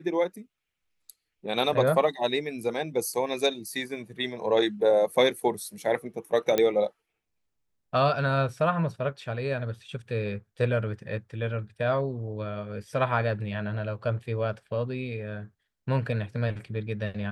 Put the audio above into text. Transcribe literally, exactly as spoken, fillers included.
دلوقتي، يعني انا ايوه. بتفرج عليه من زمان، بس هو نزل سيزون ثلاثة من قريب، فاير فورس. مش عارف انت اتفرجت عليه ولا لا. اه انا الصراحه ما اتفرجتش عليه، انا بس شفت التيلر بتا... التيلر بتاعه، والصراحه عجبني. يعني انا لو كان في وقت فاضي آه، ممكن احتمال كبير جدا